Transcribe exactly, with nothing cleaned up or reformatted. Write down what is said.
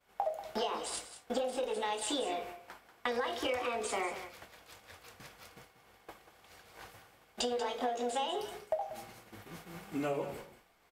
Yes. Yes, it is nice here. I like your answer. Do you like potency? No.